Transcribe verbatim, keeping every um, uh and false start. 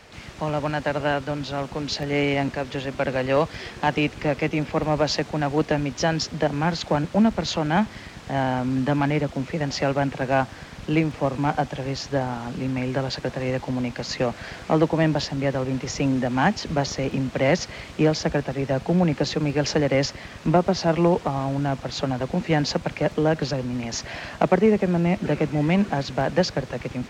Hola, bona tarda. Doncs el conseller en cap Josep Bargalló ha dit que aquest informe va ser conegut a mitjans de març quan una persona eh, de manera confidencial va entregar l'informe a través de l'e-mail de la Secretaria de Comunicació. El document va ser enviat el vint-i-cinc de maig, va ser imprès i el secretari de Comunicació, Miguel Sallarès, va passar-lo a una persona de confiança perquè l'examinés. A partir d'aquest moment es va descartar aquest informe.